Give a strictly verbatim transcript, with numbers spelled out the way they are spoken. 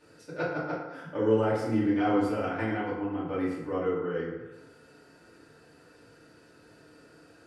A relaxing evening. I was uh, hanging out with one of my buddies who brought over a